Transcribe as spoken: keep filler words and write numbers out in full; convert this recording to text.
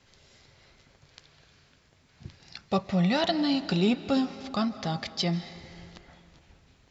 популярные клипы вконтакте